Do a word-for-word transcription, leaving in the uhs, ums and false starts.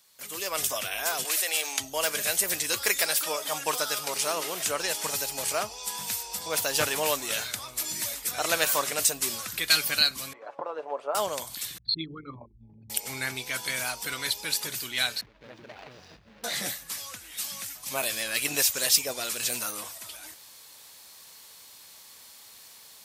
Tertúlia abans d'hora, eh? Avui tenim bona presència, fins i tot crec que han, espo... que han portat esmorzar alguns. Jordi, has portat esmorzar? Com estàs, Jordi? Molt bon dia. Bon dia. Parla més fort, que no et sentim. Què tal, Ferran? Bon dia. Has portat esmorzar o no? Sí, bueno, una mica per a... però més pels tertulians. Mare meva, quin despreci cap al presentador.